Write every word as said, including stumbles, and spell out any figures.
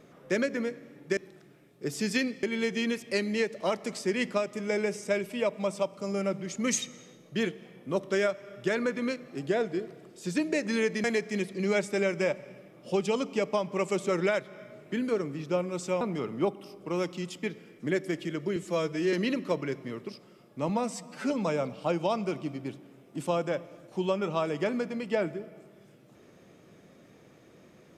Demedi mi? De e sizin belirlediğiniz emniyet artık seri katillerle selfie yapma sapkınlığına düşmüş bir noktaya gelmedi mi? E geldi. Sizin belirlediğiniz ettiğiniz üniversitelerde hocalık yapan profesörler, bilmiyorum, vicdanına sığınmıyorum, yoktur. Buradaki hiçbir milletvekili bu ifadeyi eminim kabul etmiyordur. Namaz kılmayan hayvandır gibi bir ifade kullanır hale gelmedi mi? Geldi.